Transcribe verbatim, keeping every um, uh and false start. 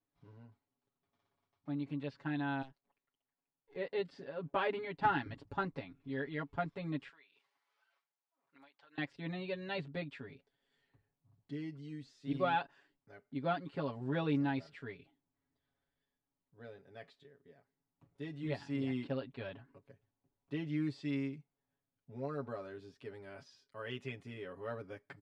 Mm-hmm. When you can just kind of, it, it's uh, biding your time. It's punting. You're you're punting the tree. And wait till next year, and then you get a nice big tree. Did you see? You go out. Nope. You go out and kill a really nice tree. Really, next year, yeah. Did you yeah, see? Yeah, kill it good. Okay. Did you see? Warner Brothers is giving us, or A T and T, or whoever the